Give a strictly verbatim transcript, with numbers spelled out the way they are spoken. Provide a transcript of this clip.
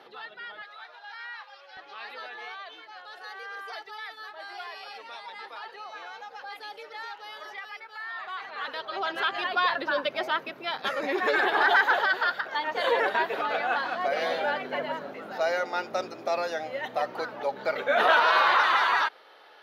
Majuan Pak, majuan Pak. Maju, maju. Pak Sandi bersiap majuan. Maju Pak, maju Pak. Pak Sandi bersiap persiapannya Pak. Pak, ada keluhan sakit Pak, disuntiknya sakit nggak? Atau gimana? Lancar ya semuanya Pak. Saya, saya mantan tentara yang takut dokter.